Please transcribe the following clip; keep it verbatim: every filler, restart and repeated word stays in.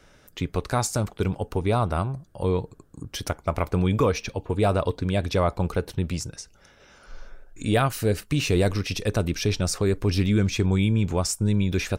czyli podcastem, w którym opowiadam, o, czy tak naprawdę mój gość opowiada o tym, jak działa konkretny biznes. Ja w wpisie, jak rzucić etat i przejść na swoje, podzieliłem się moimi własnymi doświadczeniami